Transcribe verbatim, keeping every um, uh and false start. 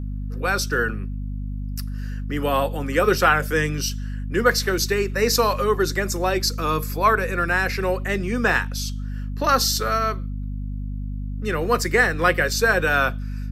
Western. Meanwhile, on the other side of things, New Mexico State, they saw overs against the likes of Florida International and UMass. Plus, uh, you know, once again, like I said, uh,